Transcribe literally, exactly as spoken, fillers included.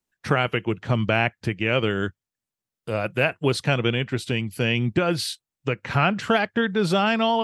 traffic would come back together. Uh, that was kind of an interesting thing. Does the contractor design all